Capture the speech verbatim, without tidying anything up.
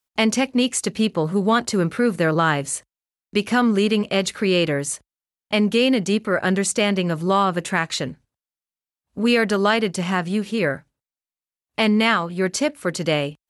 and techniques to people who want to improve their lives, become leading-edge creators, and gain a deeper understanding of law of attraction. We are delighted to have you here. And now, your tip for today.